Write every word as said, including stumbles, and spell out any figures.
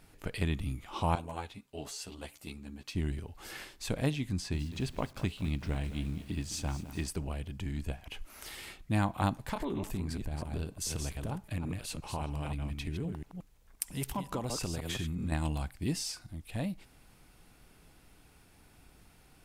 for editing, highlighting or selecting the material. So as you can see, just by clicking and dragging is um, is the way to do that. Now, um, a couple of little things about the selector and sort of highlighting material. If I've got a selection now like this, okay,